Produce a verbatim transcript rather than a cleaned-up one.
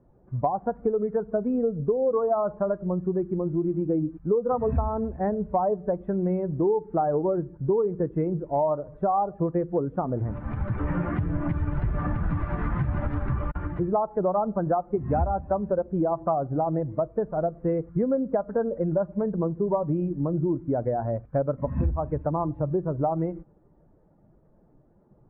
बासठ किलोमीटर तवील दो रोया सड़क मंसूबे की मंजूरी दी गई। Lodhra Multan N five section में दो फ्लाईओवर्स, दो इंटरचेंज और चार छोटे पुल शामिल हैं। इजलास के दौरान पंजाब के ग्यारह कम तरक्की याफ्ता अजला में बत्तीस अरब से ह्यूमन कैपिटल इन्वेस्टमेंट मंसूबा भी मंजूर किया गया है। खैबर पख्तूनख्वा के तमाम छब्बीस अजला में